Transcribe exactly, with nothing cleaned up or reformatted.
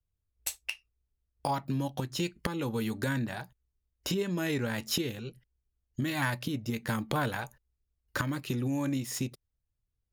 Ot moko cik pa lobo Uganda tye mairo acel me a ki idye Kampala kama kilwongo ni city.